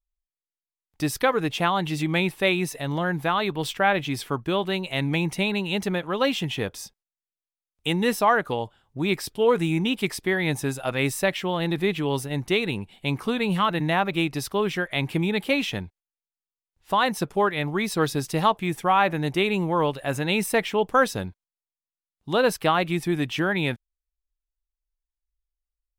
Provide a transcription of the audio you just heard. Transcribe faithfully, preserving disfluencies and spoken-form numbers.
Discover the challenges you may face and learn valuable strategies for building and maintaining intimate relationships. In this article, we explore the unique experiences of asexual individuals in dating, including how to navigate disclosure and communication. Find support and resources to help you thrive in the dating world as an asexual person. Let us guide you through the journey of